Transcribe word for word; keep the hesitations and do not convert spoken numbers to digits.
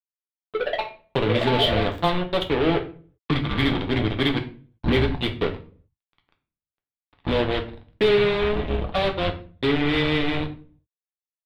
この水のシミがさん箇所をぐるぐるぐるぐるぐるぐる巡っていくと。登って、上がって、